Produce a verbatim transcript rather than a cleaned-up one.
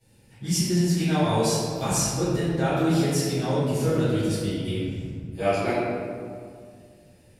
Wie sieht das jetzt genau aus? Was wird denn dadurch jetzt genau gefördert durch das B I G? Ja, also